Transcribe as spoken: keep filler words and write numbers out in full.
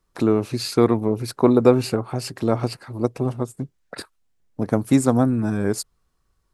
أكل مفيش شرب مفيش كل ده، مش هيوحشك لو وحشك حفلات تامر حسني؟ ما كان في زمان آه، اسمه